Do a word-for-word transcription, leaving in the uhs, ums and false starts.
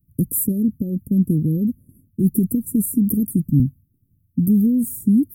Excel, PowerPoint et Word et qui est accessible gratuitement. Google Sheets